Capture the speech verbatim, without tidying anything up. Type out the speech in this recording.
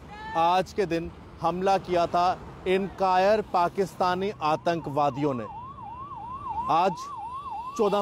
आज के दिन हमला किया था इन कायर पाकिस्तानी आतंकवादियों ने। आज चौदह